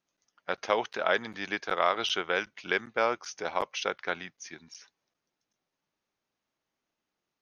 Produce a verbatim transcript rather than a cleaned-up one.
Er tauchte ein in die literarische Welt Lembergs, der Hauptstadt Galiciens.